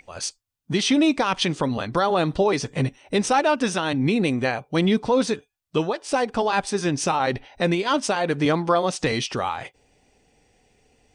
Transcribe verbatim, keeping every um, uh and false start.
Plus, this unique option from Limbrella employs an inside-out design, meaning that when you close it, the wet side collapses inside and the outside of the umbrella stays dry.